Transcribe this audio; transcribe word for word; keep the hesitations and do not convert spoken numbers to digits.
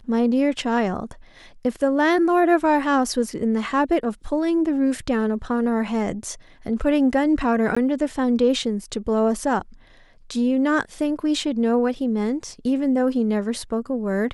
My dear child, if the landlord of our house was in the habit of pulling the roof down upon our heads and putting gunpowder under the foundations to blow us up, do you not think we should know what he meant, even though he never spoke a word?